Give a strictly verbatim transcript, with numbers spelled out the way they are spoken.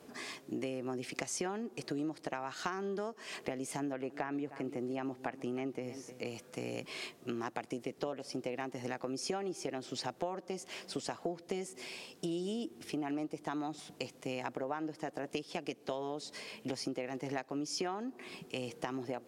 de modificación, estuvimos trabajando, realizándole cambios que entendíamos pertinentes este, a partir de todos los integrantes de la comisión, hicieron sus aportes, sus ajustes y finalmente estamos este, aprobando esta estrategia que todos los integrantes de la comisión eh, estamos de acuerdo.